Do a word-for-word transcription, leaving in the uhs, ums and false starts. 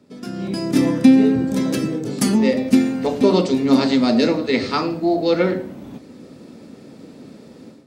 네, 독도도 중요하지만 여러분들이 한국어를